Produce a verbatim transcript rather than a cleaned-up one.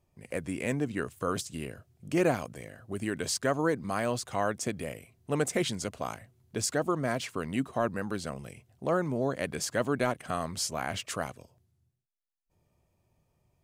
At the end of your first year, get out there with your Discover It Miles card today. Limitations apply. Discover match for new card members only. Learn more at discover dot com slash travel.